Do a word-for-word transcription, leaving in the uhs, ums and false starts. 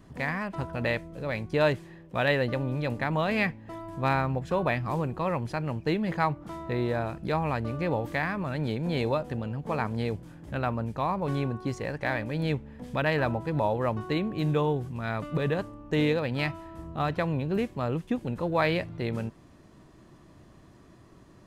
cá thật là đẹp để các bạn chơi. Và đây là trong những dòng cá mới ha. Và một số bạn hỏi mình có rồng xanh, rồng tím hay không, thì uh, do là những cái bộ cá mà nó nhiễm nhiều á, thì mình không có làm nhiều, nên là mình có bao nhiêu mình chia sẻ tất cả bạn bấy nhiêu. Và đây là một cái bộ rồng tím Indo mà bê đê ét tia các bạn nha. uh, Trong những cái clip mà lúc trước mình có quay á, thì mình